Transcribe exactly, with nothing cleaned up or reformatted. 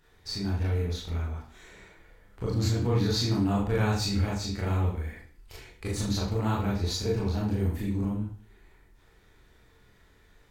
syna ďalej rozpráva. Potom sme boli so synom na operácii v Hradci Králové. Keď som sa po návrate stretol s Andrejom Figurom,